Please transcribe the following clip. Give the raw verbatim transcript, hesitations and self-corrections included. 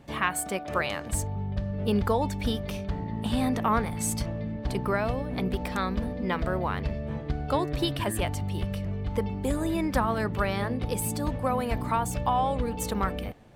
fantastic brands in Gold Peak and Honest to grow and become number one. Gold Peak has yet to peak. The billion dollar brand is still growing across all routes to market.